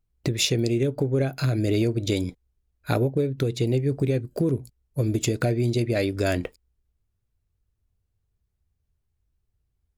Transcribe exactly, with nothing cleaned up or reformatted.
tibishemereire kubura aha meere y'obugyenyi ahabw'okuba ebitookye n'ebyokurya bikuru omu bicweka bingi ebya Uganda.